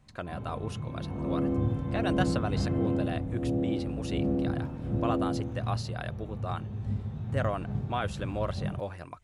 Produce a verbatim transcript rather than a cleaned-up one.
tai uskovaiset nuoret. Käydään tässä välissä kuuntelee yksi biisi musiikkia ja palataan sitten asiaan ja puhutaan Teron Mä oon Jussi Morsian ohjelma